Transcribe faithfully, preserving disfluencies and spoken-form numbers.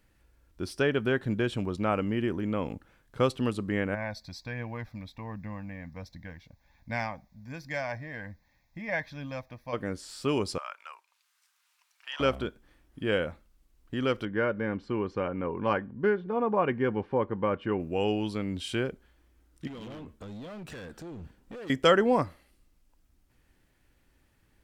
The state of their condition was not immediately known. Customers are being asked to stay away from the store during the investigation. Now, this guy here, he actually left a fucking suicide note. He left it, yeah. He left a goddamn suicide note. Like, bitch, don't nobody give a fuck about your woes and shit. You a young, a young cat, too. Yeah, he's thirty-one.